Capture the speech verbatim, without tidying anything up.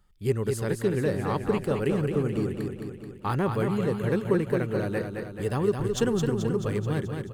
என்னோட சரக்குகளை ஆப்பிரிக்கா வரை அனுப்ப வேண்டியிருக்கு. ஆனா வழியில கடல் கொள்ளைக்காரங்களால ஏதாவது பிரச்சனை வந்துருமோன்னு பயமா இருக்கு.